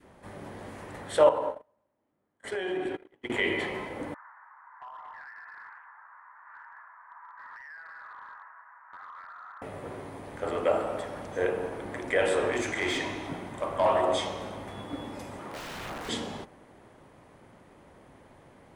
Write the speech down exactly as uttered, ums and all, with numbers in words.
So, clearly indicate because of that uh, gaps of education, of knowledge.